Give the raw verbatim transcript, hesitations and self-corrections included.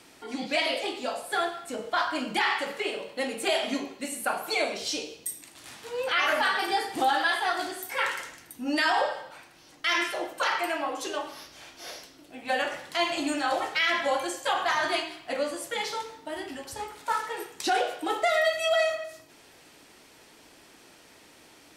You better take your son to fucking Doctor Phil. Let me tell you, this is some serious shit. I fucking just burn myself with this cock. No, I'm so fucking emotional. You know, and you know, I bought the stuff the other day. It was a special, but it looks like fucking joint maternity wear.